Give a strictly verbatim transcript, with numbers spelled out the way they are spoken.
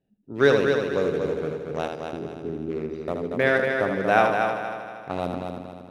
really, really loaded over the last two or three years, some with merit, some without. Um,